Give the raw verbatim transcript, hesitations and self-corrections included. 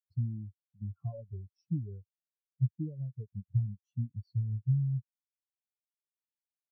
to the holiday cheer, I feel like I can kind of cheat and say, well,